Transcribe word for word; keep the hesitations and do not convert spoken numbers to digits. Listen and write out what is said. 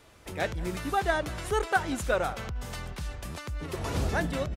Tingkat Immunity Badan, sertai sekarang. Untuk masalah lanjut,